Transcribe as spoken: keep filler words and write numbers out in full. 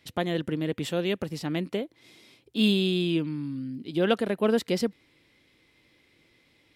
España del primer episodio, precisamente. Y yo lo que recuerdo es que ese